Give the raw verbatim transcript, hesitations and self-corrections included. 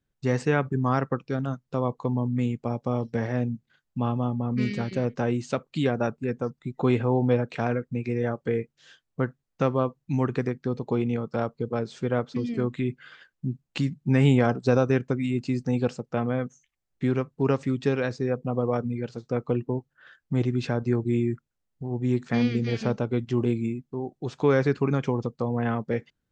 जैसे आप बीमार पड़ते हो ना, तब आपको मम्मी पापा बहन मामा मामी चाचा हम्म। ताई सबकी याद आती है, तब कि कोई हो मेरा ख्याल रखने के लिए यहाँ पे। बट तब आप मुड़ के देखते हो तो कोई नहीं होता आपके पास, फिर आप सोचते हम्म। हो कि कि नहीं यार, ज्यादा देर तक ये चीज नहीं कर सकता मैं। पूरा पूरा फ्यूचर ऐसे अपना बर्बाद नहीं कर सकता। कल को मेरी भी शादी होगी, वो भी एक हम्म। फैमिली मेरे हम्म। साथ आके जुड़ेगी, तो उसको ऐसे थोड़ी ना छोड़ सकता हूँ मैं यहाँ पे।